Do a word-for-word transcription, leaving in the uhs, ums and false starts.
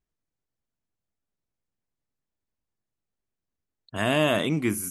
ها انجز.